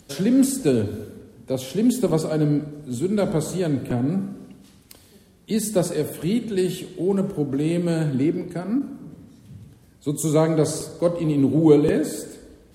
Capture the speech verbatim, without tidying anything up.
Das Schlimmste, das Schlimmste, was einem Sünder passieren kann, ist, dass er friedlich ohne Probleme leben kann, sozusagen, dass Gott ihn in Ruhe lässt